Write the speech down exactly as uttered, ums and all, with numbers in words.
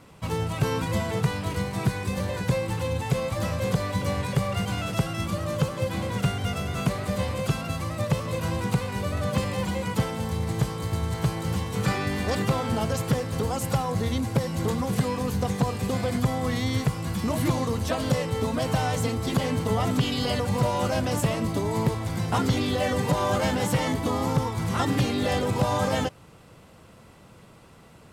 E donna t'aspetto, che stau di rimpetto, non fioro sta forte per noi, non fioro già letto, metà sentimento, a mille lo cuore me sento, a mille lo cuore me sento, a mille lo cuore me